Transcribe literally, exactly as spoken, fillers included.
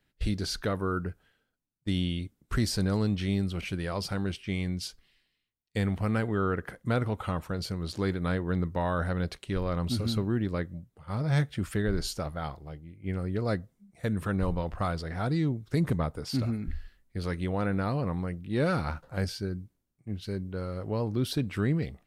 he discovered the presenilin genes, which are the Alzheimer's genes. And one night we were at a medical conference and it was late at night. We're in the bar having a tequila. And I'm so, mm-hmm. so Rudy, like, how the heck do you figure this stuff out? Like, you know, you're like heading for a Nobel Prize. Like, how do you think about this stuff? Mm-hmm. He's like, you want to know? And I'm like, yeah. I said, he said, uh, well, lucid dreaming.